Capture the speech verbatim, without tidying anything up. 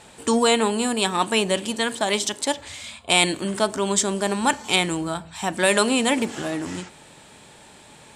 To N होंगे और यहाँ पे इधर की तरफ सारे स्ट्रक्चर एन, उनका क्रोमोसोम का नंबर एन होगा। हैप्लॉइड होंगे, इधर डिप्लॉइड होंगे।